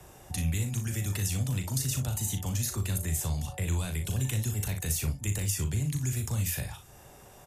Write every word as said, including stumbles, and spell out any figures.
D'une B M W d'occasion dans les concessions participantes jusqu'au quinze décembre. L O A avec droit légal de rétractation. Détails sur b m w point f r.